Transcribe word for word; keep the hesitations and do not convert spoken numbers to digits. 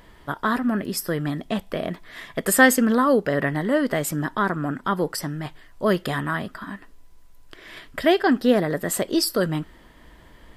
armon istuimen eteen, että saisimme laupeuden ja löytäisimme armon avuksemme oikeaan aikaan. Kreikan kielellä tässä istuimen